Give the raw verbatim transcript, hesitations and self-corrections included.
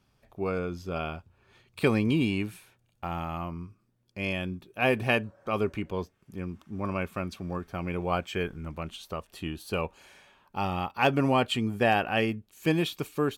was uh, Killing Eve, um, and I had had other people, you know, one of my friends from work tell me to watch it and a bunch of stuff too. So uh, I've been watching that. I finished the first